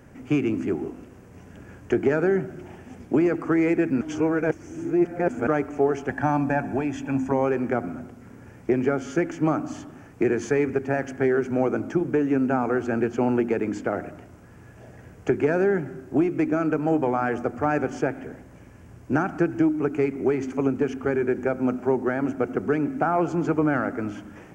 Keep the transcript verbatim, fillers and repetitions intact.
heating fuel. Together, we have created an strike force to combat waste and fraud in government. In just six months, it has saved the taxpayers more than two billion dollars, and it's only getting started. Together, we've begun to mobilize the private sector, not to duplicate wasteful and discredited government programs, but to bring thousands of Americans